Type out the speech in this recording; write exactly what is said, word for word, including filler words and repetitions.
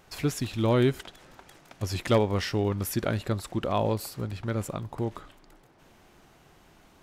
es flüssig läuft. Also ich glaube aber schon, das sieht eigentlich ganz gut aus, wenn ich mir das angucke.